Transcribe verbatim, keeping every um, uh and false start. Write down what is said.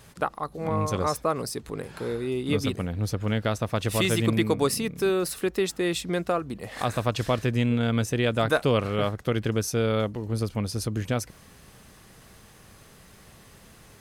Da, acum asta nu se pune, că e, e nu bine. Se pune, nu se pune, că asta face parte Fizic din... Fizic un pic obosit, sufletește și mental bine. Asta face parte din meseria de actor. Da. Actorii trebuie să, cum să spun, să se obișnuiască